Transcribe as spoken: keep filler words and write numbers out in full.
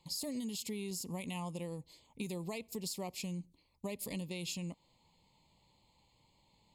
certain industries right now that are either ripe for disruption, ripe for innovation.